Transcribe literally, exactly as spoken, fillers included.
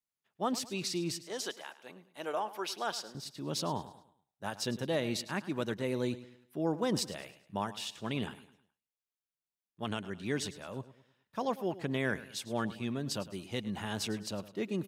One species is adapting, and it offers lessons to us all. That's in today's AccuWeather Daily for Wednesday, March twenty-ninth. one hundred years ago, colorful canaries warned humans of the hidden hazards of digging